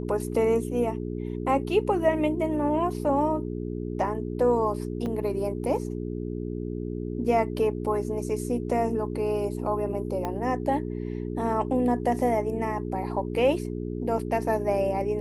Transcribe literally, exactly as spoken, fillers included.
Pues te decía, aquí pues realmente no son tantos ingredientes, ya que pues necesitas lo que es obviamente la nata, ah, una taza de harina para hotcakes, dos tazas de harina